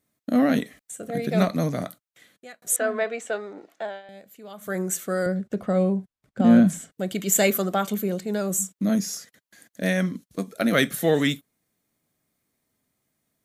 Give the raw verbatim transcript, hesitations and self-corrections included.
All right. So there I you did go. Not know that. Yeah. So maybe some uh, few offerings for the crow gods. Yeah. Might keep you safe on the battlefield. Who knows? Nice. Um. But anyway, before we